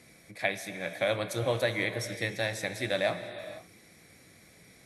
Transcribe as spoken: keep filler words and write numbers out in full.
开心的，可能我们之后再约一个时间再详细的聊。